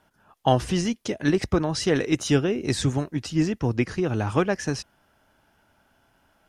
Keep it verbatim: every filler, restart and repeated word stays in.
En physique, l'exponentielle étirée est souvent utilisée pour décrire la relaxation.